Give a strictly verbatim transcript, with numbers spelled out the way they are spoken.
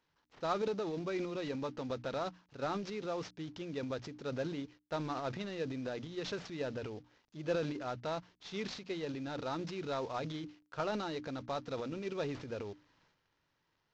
ಸಾವಿರದ ಒಂಬೈನೂರ ಎಂಬತ್ತೊಂಬತ್ತರ ರಾಮ್ಜಿ ರಾವ್ ಸ್ಪೀಕಿಂಗ್ ಎಂಬ ಚಿತ್ರದಲ್ಲಿ ತಮ್ಮ ಅಭಿನಯದಿಂದಾಗಿ ಯಶಸ್ವಿಯಾದರು. ಇದರಲ್ಲಿ ಆತ ಶೀರ್ಷಿಕೆಯಲ್ಲಿನ ರಾಮ್ಜಿ ರಾವ್ ಆಗಿ ಖಳನಾಯಕನ ಪಾತ್ರವನ್ನು ನಿರ್ವಹಿಸಿದರು.